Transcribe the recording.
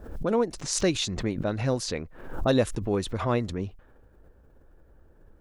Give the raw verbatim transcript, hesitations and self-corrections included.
When I went to the station to meet Van Helsing, I left the boys behind me.